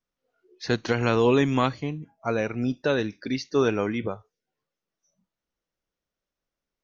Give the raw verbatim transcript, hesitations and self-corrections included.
Se trasladó la imagen a la ermita del Cristo de la Oliva.